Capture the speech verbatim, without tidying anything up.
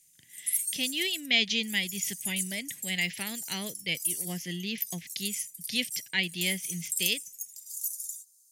Can you imagine my disappointment when I found out that it was a list of gift ideas instead?